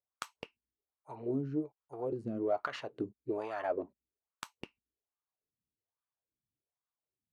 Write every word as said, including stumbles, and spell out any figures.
Omwojo ow'orujungu rwakashatu niwe yarabaho.